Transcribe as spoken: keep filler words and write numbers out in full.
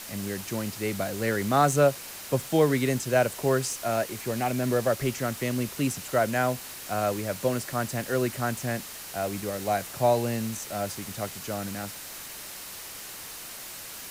and we are joined today by Larry Mazza. Before we get into that, of course, uh, if you are not a member of our Patreon family, please subscribe now. Uh, we have bonus content, early content. Uh, we do our live call-ins, uh, so you can talk to John and ask